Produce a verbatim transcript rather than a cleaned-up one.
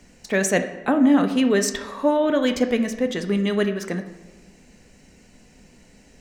Stroh said, oh no, he was totally tipping his pitches. We knew what he was going to